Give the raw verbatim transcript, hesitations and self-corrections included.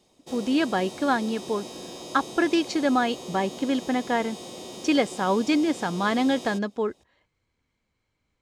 പുതിയ ബൈക്ക് വാങ്ങിയപ്പോൾ അപ്രതീക്ഷിതമായി ബൈക്ക് വിൽപ്പനക്കാരൻ ചില സൗജന്യ സമ്മാനങ്ങൾ തന്നപ്പോൾ